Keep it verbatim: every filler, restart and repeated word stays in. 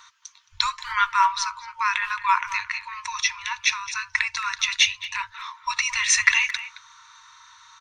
Dopo una pausa compare la guardia che con voce minacciosa gridò a Giacinta: «Udite il segreto!»